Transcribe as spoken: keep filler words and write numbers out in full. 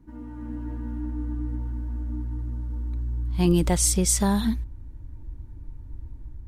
Hengitä sisään.